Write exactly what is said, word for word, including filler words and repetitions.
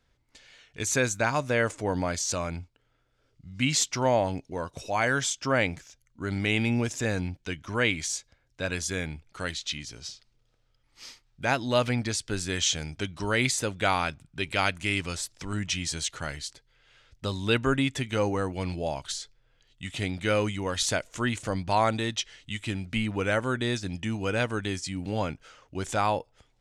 It says, "Thou therefore, my son, be strong or acquire strength, remaining within the grace that is in Christ Jesus." That loving disposition, the grace of God that God gave us through Jesus Christ, the liberty to go where one walks. You can go, you are set free from bondage. You can be whatever it is and do whatever it is you want without